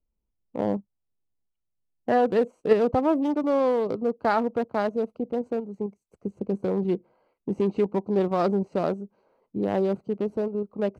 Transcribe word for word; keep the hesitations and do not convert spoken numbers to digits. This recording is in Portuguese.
É. É, eu, eu tava vindo no, no carro pra casa e eu fiquei pensando, assim, que, que essa questão de me sentir um pouco nervosa, ansiosa. E aí eu fiquei pensando como é que